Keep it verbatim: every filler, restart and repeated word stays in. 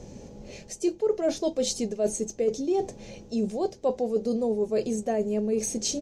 С тех пор прошло почти двадцать пять лет, и вот по поводу нового издания моих сочинений